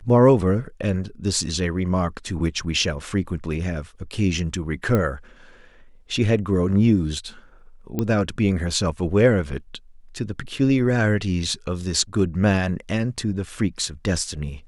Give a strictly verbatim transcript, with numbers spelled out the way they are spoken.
Moreover, and this is a remark to which we shall frequently have occasion to recur, she had grown used, without being herself aware of it, to the peculiarities of this good man and to the freaks of destiny.